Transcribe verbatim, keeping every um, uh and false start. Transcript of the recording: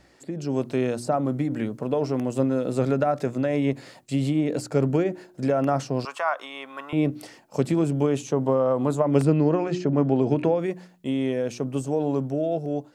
Досліджувати саме Біблію, продовжуємо заглядати в неї, в її скарби для нашого життя. І мені хотілося б, щоб ми з вами занурились, щоб ми були готові і щоб дозволили Богу